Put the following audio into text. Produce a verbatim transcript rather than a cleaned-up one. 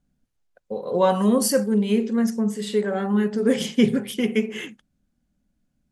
O, o anúncio é bonito, mas quando você chega lá não é tudo aquilo que